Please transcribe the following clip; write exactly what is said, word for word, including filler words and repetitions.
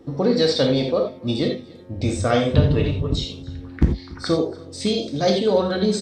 উপরে জাস্ট আমি এরপর নিজের ডিজাইনটা তৈরি করছি। So C like you already